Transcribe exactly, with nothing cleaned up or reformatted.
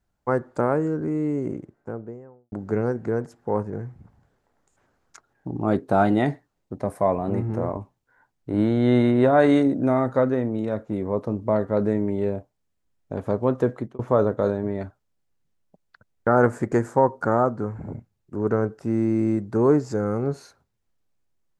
Muay Thai, ele também é um grande, grande esporte, né? O Muay Thai, né? Tu tá falando e Uhum. tal. E aí, na academia aqui, voltando pra academia, é, faz quanto tempo que tu faz academia? Cara, eu fiquei focado durante dois anos.